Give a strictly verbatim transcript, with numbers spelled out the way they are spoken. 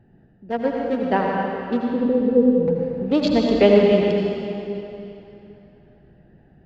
Да вы всегда и всегда вечно тебя любить.